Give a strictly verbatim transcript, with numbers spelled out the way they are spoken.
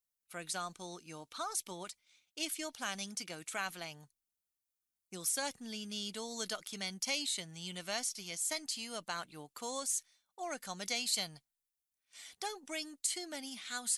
For example, your passport if you're planning to go travelling. You'll certainly need all the documentation the university has sent you about your course or accommodation. Don't bring too many house